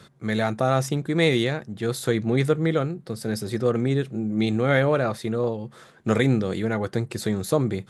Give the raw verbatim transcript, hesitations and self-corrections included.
Me levantaba a las cinco y media, yo soy muy dormilón, entonces necesito dormir mis nueve horas o si no, no rindo. Y una cuestión que soy un zombie.